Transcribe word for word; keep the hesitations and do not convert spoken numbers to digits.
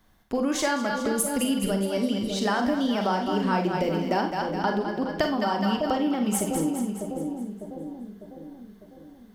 ಪುರುಷ ಮತ್ತು ಸ್ತ್ರೀ ಧ್ವನಿಯಲ್ಲಿ ಶ್ಲಾಘನೀಯವಾಗಿ ಹಾಡಿದ್ದರಿಂದ ಅದು ಉತ್ತಮವಾಗಿ ಪರಿಣಮಿಸಿತು.